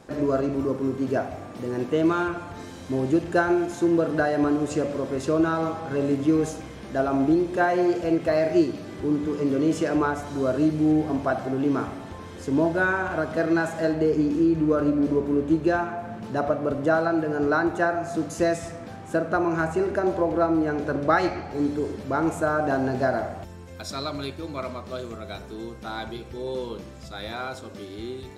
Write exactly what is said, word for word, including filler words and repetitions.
dua ribu dua puluh tiga dengan tema mewujudkan sumber daya manusia profesional religius dalam bingkai N K R I untuk Indonesia Emas dua ribu empat puluh lima. Semoga Rakernas L D I I dua ribu dua puluh tiga dapat berjalan dengan lancar, sukses, serta menghasilkan program yang terbaik untuk bangsa dan negara. Assalamualaikum warahmatullahi wabarakatuh. Tabi pun saya Sofi.